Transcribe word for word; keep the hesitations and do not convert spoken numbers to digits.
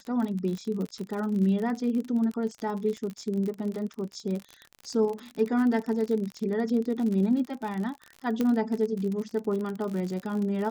খরচটা অনেক বেশি হচ্ছে, কারণ মেয়েরা যেহেতু মনে করে এস্টাবলিশ হচ্ছে, ইন্ডিপেন্ডেন্ট হচ্ছে, সো এই কারণে দেখা যায় যে ছেলেরা যেহেতু এটা মেনে নিতে পারে না, তার জন্য দেখা যায় যে ডিভোর্সের পরিমাণটাও বেড়ে যায়, কারণ মেয়েরা